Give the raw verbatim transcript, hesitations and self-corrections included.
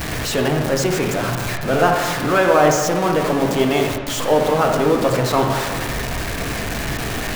acciones específicas, ¿verdad? Luego a ese molde, como tiene otros atributos que son